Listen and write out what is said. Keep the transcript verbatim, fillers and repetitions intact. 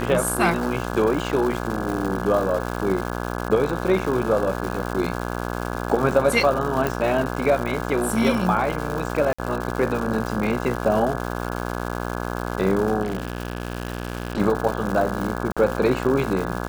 Já fui nos dois shows do, do Alok, fui. Dois ou três shows do Alok eu já fui. Como eu tava te falando antes, né? Antigamente eu ouvia Sim. mais música eletrônica predominantemente, então eu tive a oportunidade de ir pra três shows dele.